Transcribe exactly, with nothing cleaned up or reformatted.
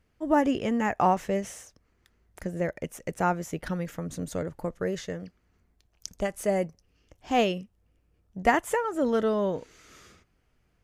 nobody in that office, because there it's it's obviously coming from some sort of corporation, that said, hey, that sounds a little